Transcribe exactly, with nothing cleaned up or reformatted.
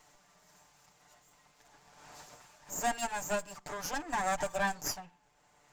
Замена задних пружин на Лада Гранте.